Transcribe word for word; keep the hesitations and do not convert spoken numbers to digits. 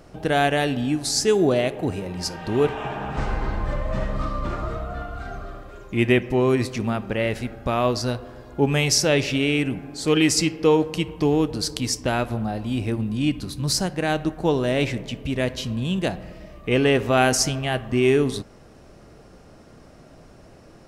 encontrar ali o seu eco realizador. E depois de uma breve pausa, o mensageiro solicitou que todos que estavam ali reunidos no Sagrado Colégio de Piratininga elevassem a Deus